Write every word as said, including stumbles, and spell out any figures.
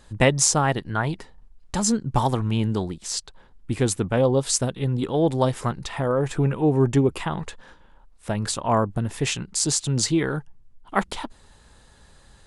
bedside at night doesn't bother me in the least, because the bailiffs that in the old life lent terror to an overdue account, thanks to our beneficent systems here, are kept